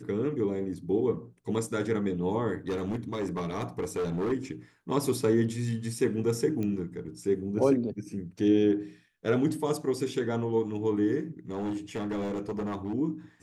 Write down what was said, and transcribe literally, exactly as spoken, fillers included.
câmbio lá em Lisboa, como a cidade era menor e era muito mais barato para sair à noite, nossa, eu saía de, de segunda a segunda, cara, de segunda a segunda, Olha, assim, porque era muito fácil para você chegar no, no rolê, onde tinha a galera toda na rua,